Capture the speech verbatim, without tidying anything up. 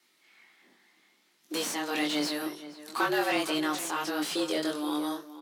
Disse allora Gesù: quando avrete innalzato il figlio dell'uomo,